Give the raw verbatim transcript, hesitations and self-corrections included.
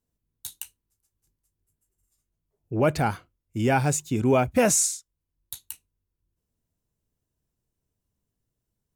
Wata ya haske ruwa fes.